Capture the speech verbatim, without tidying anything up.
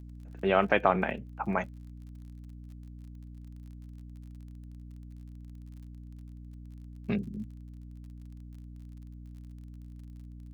ย้อนไปตอนไหนทำไมอืม